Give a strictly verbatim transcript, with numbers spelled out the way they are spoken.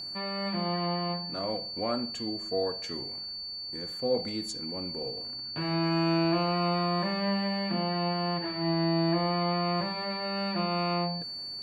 Now one, two, four, two. We have four beats in one bow.